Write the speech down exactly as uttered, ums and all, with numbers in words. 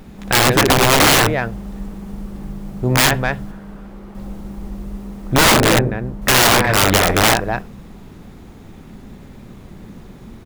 อ่านหนังสือกันหรือยังรู้ไหมไหมเรื่องนั้นกลายเป็นข่าวใหญ่ไปแล้ว